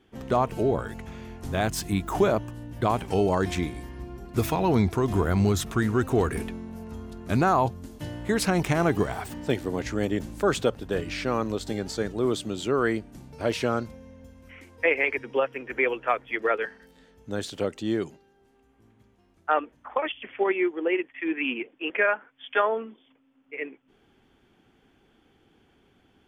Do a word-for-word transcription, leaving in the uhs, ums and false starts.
dot org. That's equip dot org. The following program was pre-recorded. And now, here's Hank Hanegraaff. Thank you very much, Randy. First up today, Sean, listening in Saint Louis, Missouri. Hi, Sean. Hey, Hank. It's a blessing to be able to talk to you, brother. Nice to talk to you. Um, question for you related to the Inca stones. In